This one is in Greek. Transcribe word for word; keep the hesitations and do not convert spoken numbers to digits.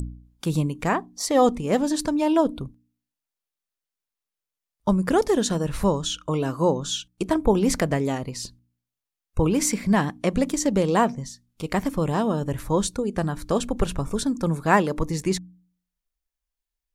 και γενικά σε ό,τι έβαζε στο μυαλό του. Ο μικρότερος αδερφός, ο Λαγός, ήταν πολύ σκανταλιάρης. Πολύ συχνά έμπλεκε σε μπελάδες και κάθε φορά ο αδερφός του ήταν αυτός που προσπαθούσε να τον βγάλει από τις δύσκολες.